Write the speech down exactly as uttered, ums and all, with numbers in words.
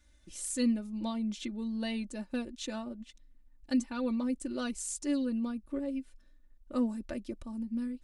The sin of mine she will lay to her charge. And how am I to lie still in my grave? Oh, I beg your pardon, Mary.